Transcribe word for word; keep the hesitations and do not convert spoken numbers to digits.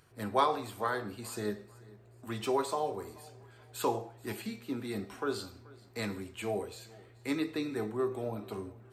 And while he's writing, he said, rejoice always. So if he can be in prison and rejoice, anything that we're going through,